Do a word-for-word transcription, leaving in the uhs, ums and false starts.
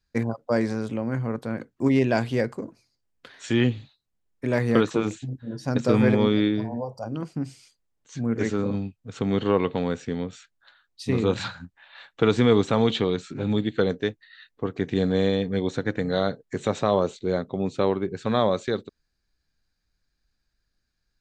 Esa paisa es lo mejor también. Uy, el ajiaco. Sí, El pero eso ajiaco es, en eso Santa es Fe, en muy, Bogotá, ¿no? Muy eso es, rico. un- eso es muy rolo, como decimos nosotros. Sí, Pero sí me gusta mucho, es, es muy diferente porque tiene, me gusta que tenga estas habas, le dan como un sabor, de, son habas, ¿cierto?